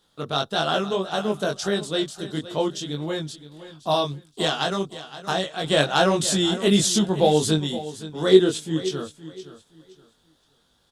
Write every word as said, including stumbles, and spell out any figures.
about that. I don't know. I don't know if that translates to good coaching and wins. Um, yeah, I don't. I again, I don't see any Super Bowls in the Raiders' future.